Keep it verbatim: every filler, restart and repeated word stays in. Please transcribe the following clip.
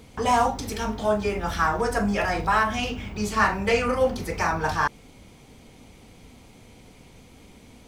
แล้วกิจกรรมตอนเย็นนะคะว่าจะมีอะไรบ้างให้ดิฉันได้ร่วมกิจกรรมล่ะคะ